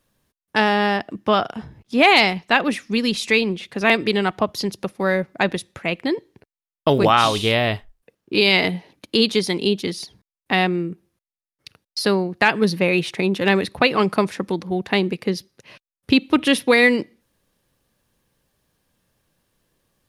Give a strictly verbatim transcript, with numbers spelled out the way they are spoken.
Uh, but yeah, that was really strange because I haven't been in a pub since before I was pregnant. Oh, which, wow, yeah. Yeah, ages and ages. Um, so that was very strange. And I was quite uncomfortable the whole time because people just weren't